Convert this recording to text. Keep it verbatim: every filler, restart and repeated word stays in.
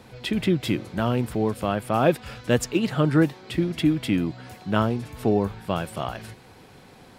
two two two, nine four five five. That's eight hundred, two two two, nine four five five.